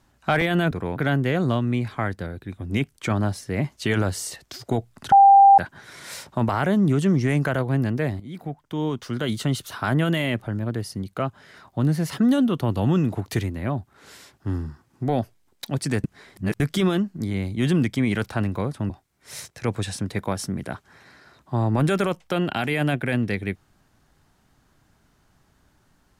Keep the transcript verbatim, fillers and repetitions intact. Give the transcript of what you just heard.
아리아나 그란데의 Love Me Harder 그리고 닉 조나스의 Jealous 두 곡 들었습니다. 어, 말은 요즘 유행가라고 했는데 이 곡도 둘 다 이천십사 년에 발매가 됐으니까 어느새 삼 년도 더 넘은 곡들이네요. 음, 뭐 어찌됐든 느낌은 예, 요즘 느낌이 이렇다는 거 정도 들어보셨으면 될 것 같습니다. 어, 먼저 들었던 아리아나 그란데 그리고